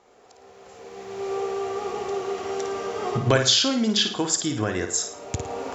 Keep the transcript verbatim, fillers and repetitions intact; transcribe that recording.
большой меньшиковский дворец